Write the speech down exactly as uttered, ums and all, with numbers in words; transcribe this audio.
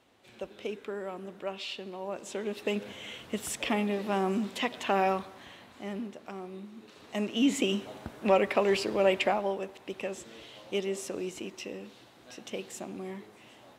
the paper on the brush and all that sort of thing. It's kind of um, tactile and, um, and easy. Watercolors are what I travel with because it is so easy to, to take somewhere.